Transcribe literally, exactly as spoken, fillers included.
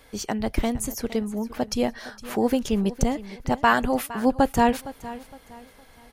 Sich an der Grenze zu dem Wohnquartier Vohwinkel-Mitte der Bahnhof Wuppertal